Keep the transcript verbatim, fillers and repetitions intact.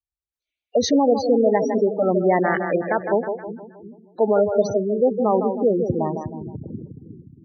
Es una versión de la serie colombiana El Capo, como Los perseguidos Mauricio Islas.